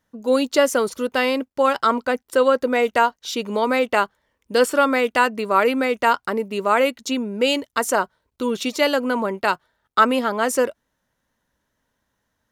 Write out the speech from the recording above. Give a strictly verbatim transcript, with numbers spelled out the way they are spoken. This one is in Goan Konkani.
गोंयच्या संस्कृतायेन पळ आमकां चवथ मेळटा शिगमो मेळटा, दसरो मेळटा दिवाळी मेळटा आनी दिवाळेक जी मेन आसा तुळशीचें लग्न म्हणटा आमी हांगासर